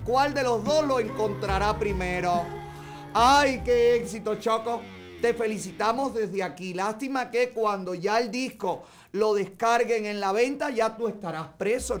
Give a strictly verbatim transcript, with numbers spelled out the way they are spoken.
¿Cuál de los dos lo encontrará primero? ¡Ay, qué éxito, Choco! Te felicitamos desde aquí. Lástima que cuando ya el disco lo descarguen en la venta, ya tú estarás preso.